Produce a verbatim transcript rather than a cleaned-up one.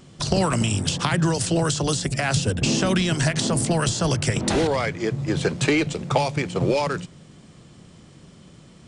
chloramines, hydrofluorosilicic acid, sodium hexafluorosilicate. Fluoride, it is in tea, it's in coffee, it's in water. It's